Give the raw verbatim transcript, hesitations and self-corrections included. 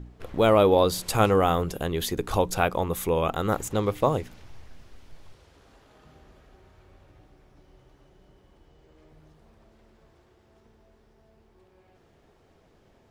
where I was, turn around, and you'll see the cog tag on the floor, and that's number five.